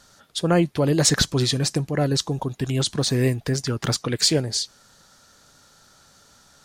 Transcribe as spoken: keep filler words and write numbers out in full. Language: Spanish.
Son habituales las exposiciones temporales con contenidos procedentes de otras colecciones.